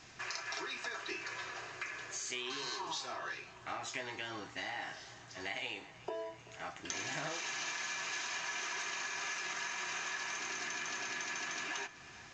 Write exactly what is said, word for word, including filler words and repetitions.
three fifty. See? Oh, sorry. I was gonna go with that. And that ain't up and down.